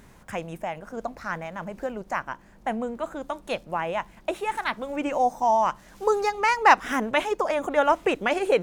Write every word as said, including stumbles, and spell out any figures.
ใครมีแฟนก็คือต้องพาแนะนำให้เพื่อนรู้จักอะแต่มึงก็คือต้องเก็บไว้อะไอ้เหี้ยขนาดมึงวิดีโอคอลอะมึงยังแม่งแบบหันไปให้ตัวเองคนเดียวแล้วปิดไม่ให้เห็น